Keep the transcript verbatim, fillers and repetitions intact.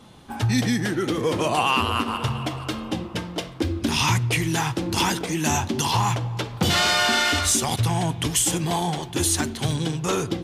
Dracula, Dracula, Dra, sortant doucement de sa tombe.